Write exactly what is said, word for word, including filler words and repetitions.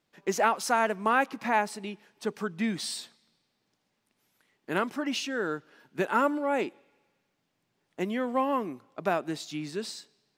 is outside of my capacity to produce. And I'm pretty sure that I'm right and you're wrong about this, Jesus.